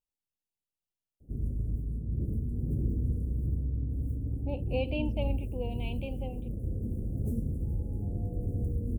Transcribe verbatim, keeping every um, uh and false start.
Eighteen seventy two है, nineteen seventy two.